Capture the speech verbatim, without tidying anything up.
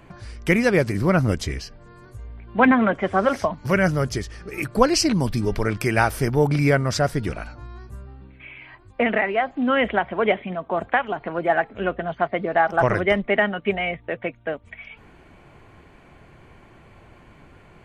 Querida Beatriz, buenas noches. Buenas noches, Adolfo. Buenas noches. ¿Cuál es el motivo por el que la ceboglia nos hace llorar? En realidad no es la cebolla, sino cortar la cebolla la, lo que nos hace llorar. La Correcto. Cebolla entera no tiene este efecto.